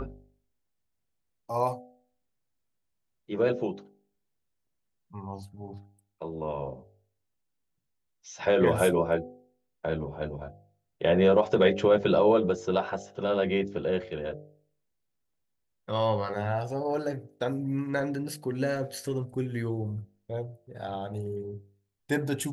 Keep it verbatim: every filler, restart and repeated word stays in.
اه. يبقى هي الفوطة. مظبوط. الله. بس حلو جاهز. حلو حلو. حلو حلو حلو. يعني رحت بعيد شوية في الأول، بس لا، حسيت إن أنا جيت في الآخر يعني. اه، ما انا زي ما بقول لك، عند عند الناس كلها بتستخدم كل يوم، فاهم يعني؟ تبدأ تشوف